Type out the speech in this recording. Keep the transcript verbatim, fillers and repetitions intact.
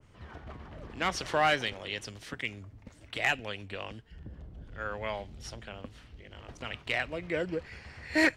Not surprisingly, it's a freaking Gatling gun. Or, well, some kind of, you know, it's not a Gatling gun, but...